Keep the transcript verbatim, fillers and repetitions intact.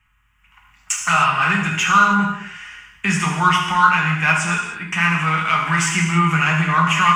Um, I think the term is the worst part. I think that's a kind of a, a risky move, and I think Armstrong